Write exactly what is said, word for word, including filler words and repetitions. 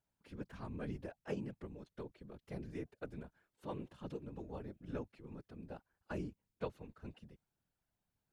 ꯈꯤꯕ ꯊꯥ ꯃꯔꯤꯗ ꯑꯩꯅ ꯄ꯭ꯔꯃꯣꯠ ꯇꯧꯈꯤꯕ ꯀꯦꯟꯗꯤꯗꯦꯠ ꯑꯗꯨꯅ ꯐꯝ ꯊꯥꯗꯣꯛꯅꯕ ꯋꯥꯔꯦꯞ ꯂꯧꯈꯤꯕ ꯃꯇꯝꯗ ꯑꯩ ꯇꯧꯐꯝ ꯈꯪꯈꯤꯗꯦ꯫